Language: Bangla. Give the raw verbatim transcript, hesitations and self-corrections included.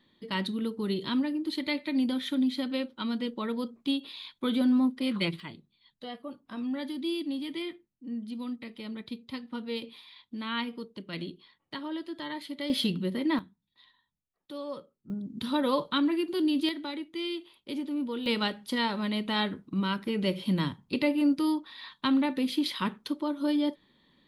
কাজগুলো করি আমরা কিন্তু সেটা একটা নিদর্শন হিসাবে আমাদের পরবর্তী প্রজন্মকে দেখাই। তো এখন আমরা যদি নিজেদের জীবনটাকে আমরা ঠিকঠাকভাবে না এ করতে পারি, তাহলে তো তারা সেটাই শিখবে, তাই না? তো উম, ধরো আমরা কিন্তু নিজের বাড়িতে, এই যে তুমি বললে বাচ্চা মানে তার মাকে দেখে না, এটা কিন্তু আমরা বেশি স্বার্থপর হয়ে যাচ্ছি।